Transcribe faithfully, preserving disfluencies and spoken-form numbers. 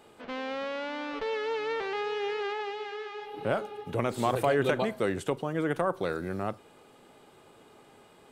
Yeah, don't have to modify your technique, though. You're still playing as a guitar player. You're not